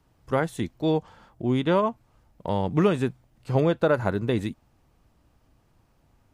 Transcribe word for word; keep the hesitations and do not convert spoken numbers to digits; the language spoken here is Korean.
할 수 있고 오히려 어 물론 이제 경우에 따라 다른데 이제